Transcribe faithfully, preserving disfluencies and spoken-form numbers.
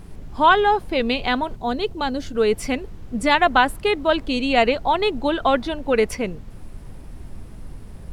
Hall of ফেমে এমন অনেক মানুষ রয়েছেন, যাঁরা বাস্কেটবল কেরিয়ারে অনেক গোল অর্জন করেছেন।